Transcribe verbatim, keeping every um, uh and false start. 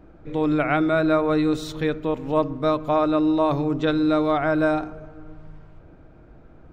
العمل ويسخط الرب. قال الله جل وعلا: